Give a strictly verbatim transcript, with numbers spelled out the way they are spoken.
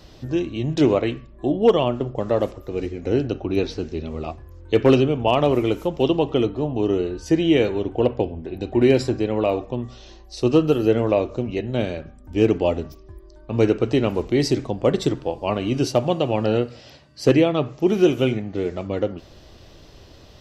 இது இன்று வரை ஒவ்வொரு ஆண்டும் கொண்டாடப்பட்டு வருகின்றது இந்த குடியரசு தின விழா. எப்பொழுதுமே மாணவர்களுக்கும் பொதுமக்களுக்கும் ஒரு சிறிய ஒரு குழப்பம் உண்டு. இந்த குடியரசு தின விழாவுக்கும் சுதந்திர தின விழாவுக்கும் என்ன வேறுபாடு? நம்ம இதை பற்றி நம்ம பேசியிருக்கோம், படிச்சிருப்போம். ஆனால் இது சம்பந்தமான சரியான புரிதல்கள் இன்று நம்மிடம்